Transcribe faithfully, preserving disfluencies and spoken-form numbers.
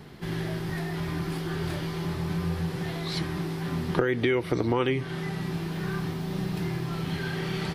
Great deal for the money.